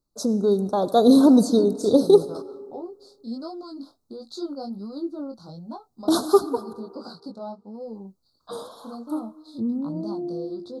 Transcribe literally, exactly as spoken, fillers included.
친구인가 약간 이런 느낌이지. 어? 이놈은 일주일간 요일별로 다 했나? 막 이런 생각이 들 것 같기도 하고. 그래서 음. 안 돼, 안 돼. 일주일